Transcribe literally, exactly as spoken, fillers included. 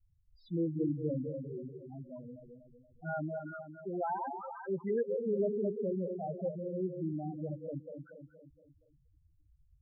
smoothly generated. Um, the last, if you're looking at things like that, do not reference